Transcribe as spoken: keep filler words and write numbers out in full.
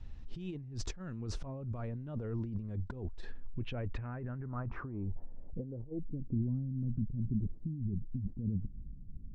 He in his turn was followed by another leading a goat, which I tied under my tree, in the hope that the lion might be tempted to seize it instead of